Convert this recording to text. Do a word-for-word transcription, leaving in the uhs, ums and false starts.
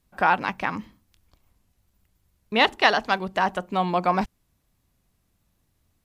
akar nekem. Miért kellett megutáltatnom magam?